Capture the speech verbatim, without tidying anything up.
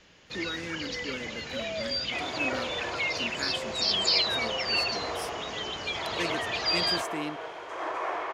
Who I am and who I have become, right? Talking about compassion today is all response. I think it's interesting